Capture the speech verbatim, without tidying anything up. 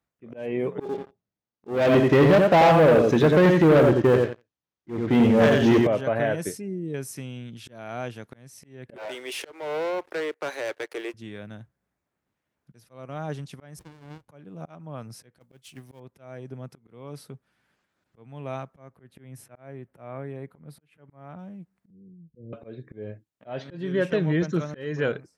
E daí o, o L T já tava. Você já conhecia o L T? E o Pim, antes de ir pra, pra rap? Já conhecia, assim, já, já conhecia. O Pim me chamou pra ir pra rap aquele dia, né? Eles falaram, ah, a gente vai ensaiar, colhe lá, mano. Você acabou de voltar aí do Mato Grosso. Vamos lá pra curtir o ensaio e tal. E aí começou a chamar e... Ah, pode crer. Acho que eu devia ter visto vocês. Eu,